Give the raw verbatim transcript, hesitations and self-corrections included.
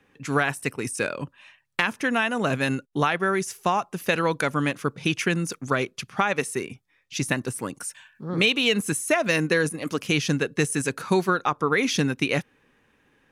drastically so. After nine eleven, libraries fought the federal government for patrons' right to privacy. She sent us links. Mm. Maybe in S seven, there is an implication that this is a covert operation that the F B I